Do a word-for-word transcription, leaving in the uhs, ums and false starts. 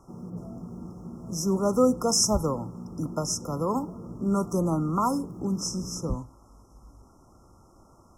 Jugador i caçador i pescador no tenen mai un xinxó.